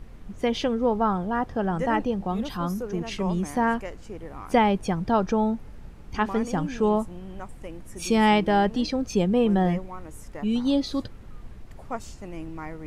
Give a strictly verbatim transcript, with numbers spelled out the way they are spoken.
在圣若望拉特朗大殿广场主持弥撒。在讲道中，他分享说：“亲爱的弟兄姐妹们，与耶稣